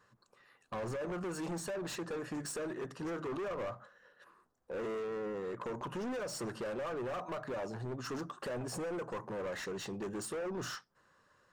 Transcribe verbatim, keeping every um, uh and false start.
Alzheimer'da zihinsel bir şey, tabii fiziksel etkileri de oluyor ama Ee, korkutucu bir hastalık yani abi, ne yapmak lazım? Şimdi bu çocuk kendisinden de korkmaya başladı. Şimdi dedesi olmuş.